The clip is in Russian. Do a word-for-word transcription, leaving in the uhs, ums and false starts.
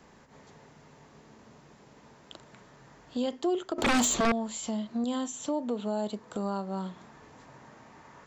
я только проснулся не особо варит голова